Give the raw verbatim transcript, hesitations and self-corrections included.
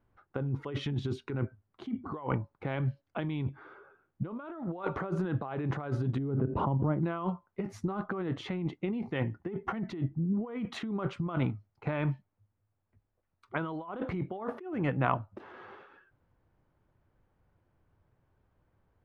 then inflation is just going to keep growing, okay? I mean, no matter what President Biden tries to do at the pump right now, it's not going to change anything. They printed way too much money, okay? And a lot of people are feeling it now.